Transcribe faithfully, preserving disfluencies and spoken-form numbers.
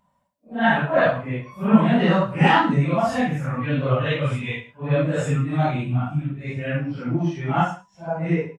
Una locura, porque fue un movimiento de dos grandes, digo, más allá de que se rompieron todos los récords y que obviamente es el tema que imagino que debe generar mucho orgullo y demás, eh,